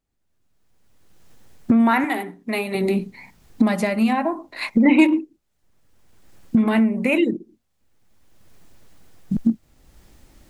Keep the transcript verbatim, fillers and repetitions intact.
मन? नहीं नहीं नहीं, मजा नहीं आ रहा। नहीं। मन, दिल।